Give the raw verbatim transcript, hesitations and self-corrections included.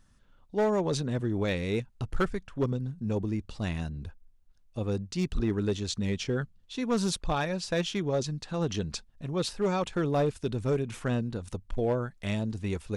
Laura was in every way a perfect woman nobly planned. Of a deeply religious nature, she was as pious as she was intelligent, and was throughout her life the devoted friend of the poor and the afflicted.